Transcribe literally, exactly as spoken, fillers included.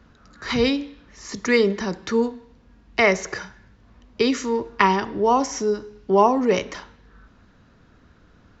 He started to ask if I was worried.